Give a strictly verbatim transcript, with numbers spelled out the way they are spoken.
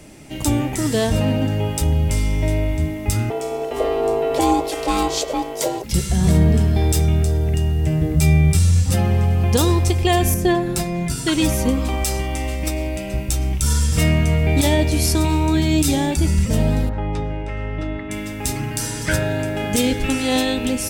Concondam, que tu caches petite âme dans tes classes de lycée. Y a du sang et y a des pleurs, des premières blessures.